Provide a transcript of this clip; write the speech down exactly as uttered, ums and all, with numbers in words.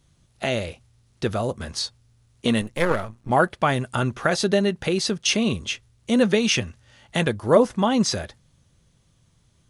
A. Developments. In an era marked by an unprecedented pace of change, innovation, and a growth mindset,